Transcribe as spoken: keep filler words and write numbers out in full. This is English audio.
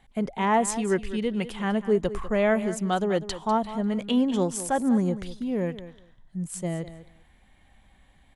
And as he repeated mechanically the prayer his mother had taught him, an angel suddenly appeared and said,